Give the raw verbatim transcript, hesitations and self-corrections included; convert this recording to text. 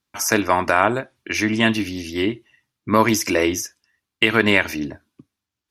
Marcel Vandal, Julien Duvivier, Maurice Gleize et René Hervil.